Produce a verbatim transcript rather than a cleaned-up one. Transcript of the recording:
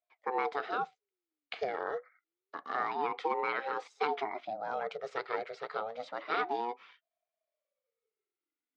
For mental health care, uh, you're to a mental health center, if you will, or to the psychiatrist, psychologist, what have you.